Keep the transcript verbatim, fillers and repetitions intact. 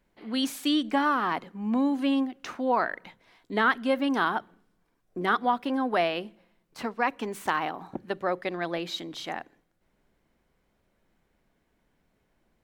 We see God moving toward, not giving up, not walking away, to reconcile the broken relationship.